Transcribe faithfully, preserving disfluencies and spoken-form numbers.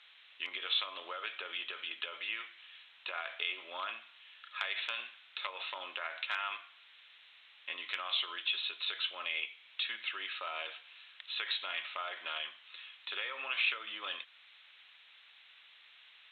You can get us on the web at w w w dot a one dash telephone dot com, and you can also reach us at six one eight, two three five, six nine five nine. Today I want to show you an